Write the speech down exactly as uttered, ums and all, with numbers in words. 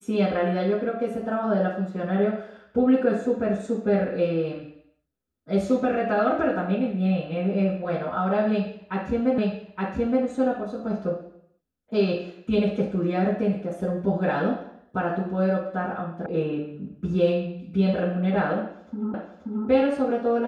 sí, en realidad yo creo que ese trabajo de la funcionario público es súper, súper, eh, es súper retador, pero también es bien, es, es bueno. Ahora bien, aquí en Venezuela, aquí en Venezuela por supuesto, eh, tienes que estudiar, tienes que hacer un posgrado para tú poder optar a un trabajo eh, bien, bien remunerado, pero sobre todo